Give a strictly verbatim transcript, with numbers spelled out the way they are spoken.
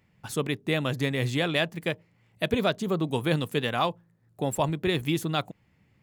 sobre temas de energia elétrica é privativa do governo federal, conforme previsto na